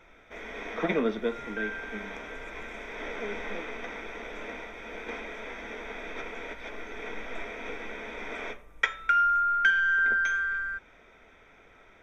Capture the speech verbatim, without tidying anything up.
Queen Elizabeth, the late Queen.